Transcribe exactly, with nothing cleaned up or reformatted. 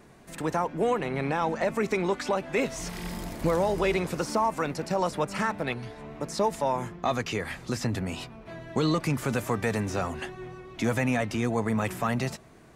without warning, and now everything looks like this. We're all waiting for the Sovereign to tell us what's happening, but so far... Avakir, listen to me. We're looking for the Forbidden Zone. Do you have any idea where we might find it?